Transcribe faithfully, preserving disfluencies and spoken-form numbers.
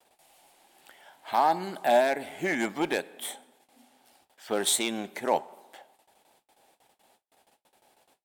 Han är huvudet för sin kropp,